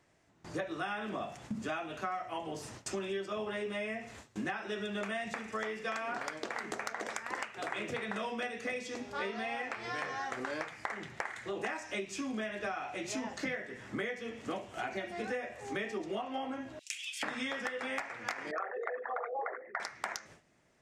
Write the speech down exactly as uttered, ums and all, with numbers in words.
You have to line them up. Driving the car almost twenty years old, amen. Not living in a mansion, praise God. Amen. Ain't taking no medication, amen. Amen. Amen. That's a true man of God, a true yes. character. Married to, don't, I can't forget that. Married to one woman, two years, amen. Amen.